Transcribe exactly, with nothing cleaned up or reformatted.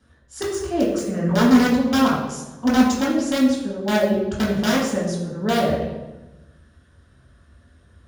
Six cakes in an ornamental box. I'll have twenty cents for the white, twenty-five cents for the red.